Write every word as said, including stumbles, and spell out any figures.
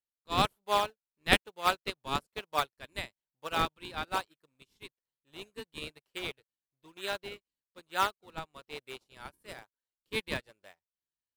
Korfball, netball ते basketball कन्नै बराबरी आह्ला इक मिश्रत लिंग गेंद खेढ दुनिया दे पंजाह् कोला मते देशें आसेआ खेढेआ जंदा ऐ।